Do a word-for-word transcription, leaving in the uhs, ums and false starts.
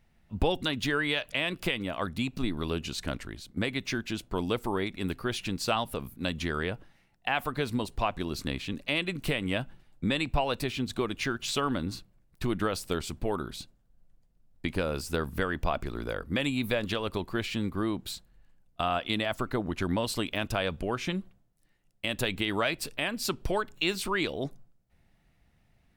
Both Nigeria and Kenya are deeply religious countries. Megachurches proliferate in the Christian south of Nigeria, Africa's most populous nation, and in Kenya, many politicians go to church sermons to address their supporters because they're very popular there. Many evangelical Christian groups uh, in Africa, which are mostly anti-abortion, anti-gay rights, and support Israel,